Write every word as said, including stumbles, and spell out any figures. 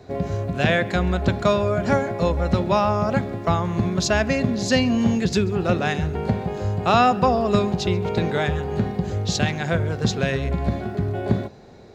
There cometh to court her over the water from a savage Zingazoola land, a bolo chieftain grand sang her this lay.